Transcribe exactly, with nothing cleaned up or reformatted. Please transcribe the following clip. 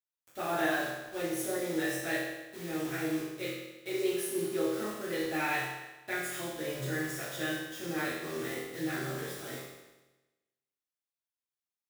thought of when starting this, but you know, I'm it, it makes me feel comforted that that's helping during such a traumatic moment in that mother's life.